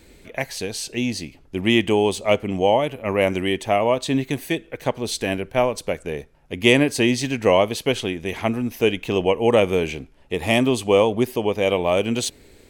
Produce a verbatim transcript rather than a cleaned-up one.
Access easy. The rear doors open wide around the rear taillights and you can fit a couple of standard pallets back there. Again, it's easy to drive, especially the one hundred thirty kilowatt auto version. It handles well with or without a load, and